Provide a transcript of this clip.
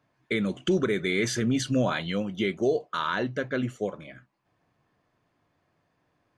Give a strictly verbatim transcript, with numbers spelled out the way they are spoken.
En octubre de ese mismo año llegó a Alta California.